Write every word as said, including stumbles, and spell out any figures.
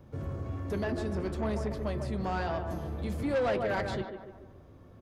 dimensions of a twenty-six point two mile, you feel like you're actually